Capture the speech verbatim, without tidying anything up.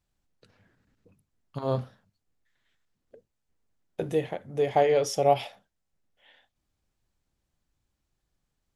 اه، دي ح... دي حقيقة الصراحة.